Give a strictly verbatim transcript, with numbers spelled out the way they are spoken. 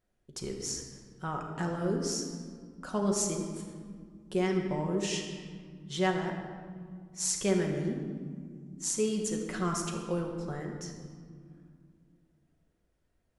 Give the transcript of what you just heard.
are aloes, colocynth, gamboge, jalap, scammony, seeds of castor oil plant,